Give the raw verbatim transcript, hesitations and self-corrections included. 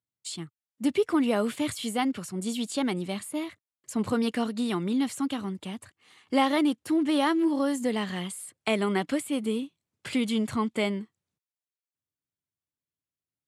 chien. Depuis qu'on lui a offert Suzanne pour son dix-huitième anniversaire, son premier corgi en mille neuf cent quarante-quatre, la reine est tombée amoureuse de la race. Elle en a possédé plus d'une trentaine.